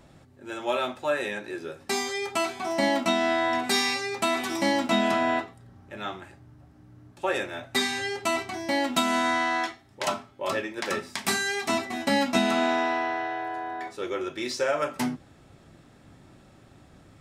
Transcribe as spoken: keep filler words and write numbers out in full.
And then what I'm playing is a, and I'm playing that while, while hitting the bass. So I go to the B seven.